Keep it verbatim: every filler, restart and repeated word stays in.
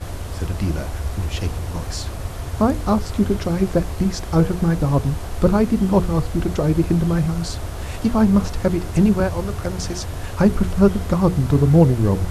said Adela in a shaking voice. I asked you to drive that beast out of my garden, but I did not ask you to drive it into my house. If I must have it anywhere on the premises, I prefer the garden to the morning room.